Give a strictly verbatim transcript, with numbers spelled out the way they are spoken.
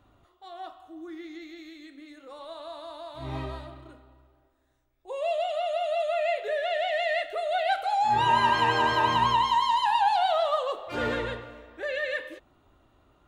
a cui mirar. Oi di quiete